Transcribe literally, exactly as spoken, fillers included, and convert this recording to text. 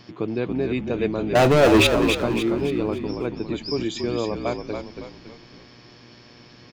i condemne dita demandada a deixar el camp lliure i a la completa disposició de la part